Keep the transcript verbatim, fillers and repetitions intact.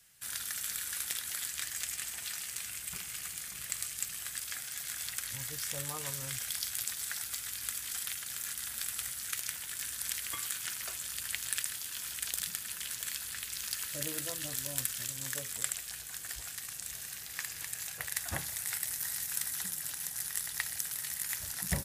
Just the monomer. Television da bom, television da bom.